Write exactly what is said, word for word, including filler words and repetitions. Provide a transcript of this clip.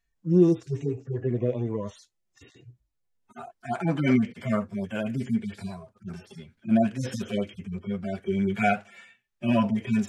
realistically they're going to get any loss to see. Uh, I'm going to make the counterpoint that I do think there's talent on this team, and that this is why people go back to. And we've got N L B ten